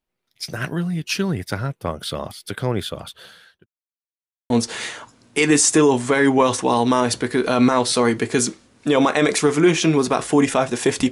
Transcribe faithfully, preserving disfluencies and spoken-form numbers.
It's not really a chili. It's a hot dog sauce. It's a coney sauce. It is still a very worthwhile mouse because uh, mouse, sorry, because you know my M X Revolution was about forty-five to fifty